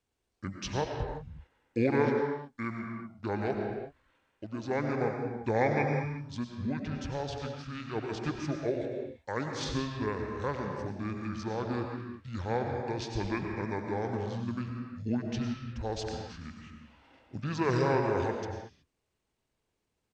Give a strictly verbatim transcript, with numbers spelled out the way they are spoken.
im Trab oder im Galopp. Und wir sagen immer, Damen sind multitaskingfähig, aber es gibt so auch einzelne Herren, von denen ich sage, die haben das Talent einer Dame, die sind nämlich multitaskingfähig. Und dieser Herr, der hat